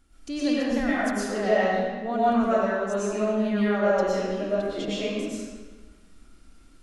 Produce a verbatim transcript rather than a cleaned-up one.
Stephen's parents were dead. One brother was the only near relative he left in chains.